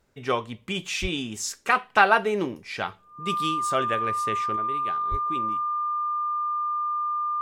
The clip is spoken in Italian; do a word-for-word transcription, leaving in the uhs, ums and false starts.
Giochi P C, scatta la denuncia di chi? Solita class action americana, che quindi